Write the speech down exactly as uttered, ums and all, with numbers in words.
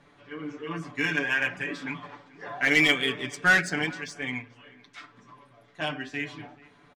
It was it was good an adaptation. I mean, it, it, it spurred some interesting conversation.